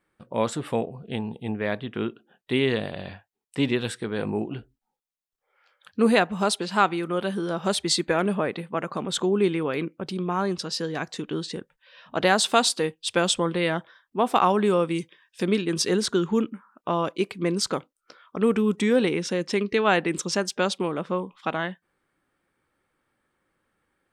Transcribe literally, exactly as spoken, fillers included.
også får en, en værdig død. Det er, det er det, der skal være målet. Nu her på hospice har vi jo noget, der hedder hospice i børnehøjde, hvor der kommer skoleelever ind, og de er meget interesserede i aktiv dødshjælp. Og deres første spørgsmål, det er, hvorfor afliver vi familiens elskede hund og ikke mennesker? Og nu er du dyrlæge, så jeg tænkte, det var et interessant spørgsmål at få fra dig.